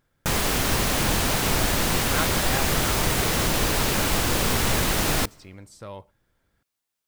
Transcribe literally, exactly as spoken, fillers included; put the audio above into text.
Team, and so